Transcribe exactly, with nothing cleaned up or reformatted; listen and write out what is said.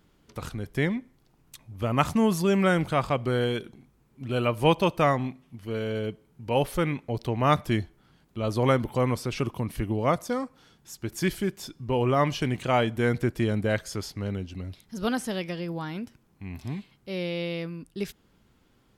מתכנתים, ואנחנו עוזרים להם ככה ב- ללוות אותם ובאופן אוטומטי לעזור להם בכל הנושא של קונפיגורציה, ספציפית בעולם שנקרא Identity and Access Management. אז בוא נעשה רגע rewind. Mm-hmm. Uh, לפ...